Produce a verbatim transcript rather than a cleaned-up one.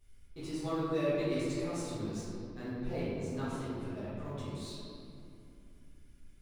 It is one of their biggest customers and pays nothing for their produce.